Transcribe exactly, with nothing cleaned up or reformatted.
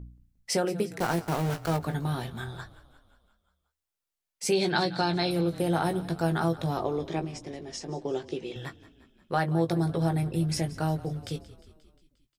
Se oli pitkä aika olla kaukana maailmalla. Siihen aikaan ei ollut vielä ainuttakaan autoa ollut rämistelemässä Mukulakivillä. Vain muutaman tuhannen ihmisen kaupunki,